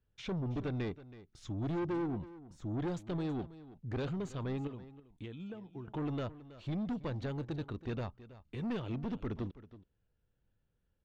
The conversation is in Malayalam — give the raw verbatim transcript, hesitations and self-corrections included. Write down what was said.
വർഷം മുമ്പ് തന്നെ സൂര്യോദയവും സൂര്യാസ്തമയവും ഗ്രഹണ സമയങ്ങളും എല്ലാം ഉൾക്കൊള്ളുന്ന ഹിന്ദു പഞ്ചാംഗത്തിന്റെ കൃത്യത എന്നെ അത്ഭുതപ്പെടുത്തുന്നു.